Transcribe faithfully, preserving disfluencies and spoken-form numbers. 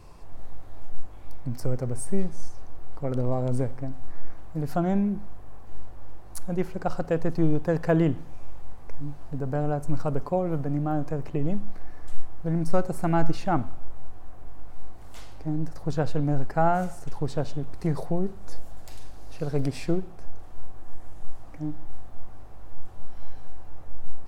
למצוא את הבסיס, כל הדבר הזה, כן? ולפעמים עדיף לקחת את זה יותר קליל, כן? לדבר לעצמך בקול ובנימה יותר כלילים, ולמצוא את הסמאדי שם. כן? את התחושה של מרכז, את התחושה של פתיחות, של רגישות. כן?